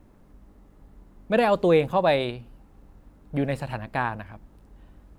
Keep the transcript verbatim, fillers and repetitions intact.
ไม่ได้เอาตัวเองเข้าไปอยู่ในสถานการณ์นะครับ